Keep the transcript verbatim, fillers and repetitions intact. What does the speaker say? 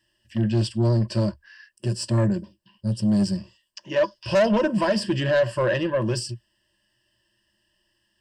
if you're just willing to get started. That's amazing. Yep. Paul, what advice would you have for any of our listeners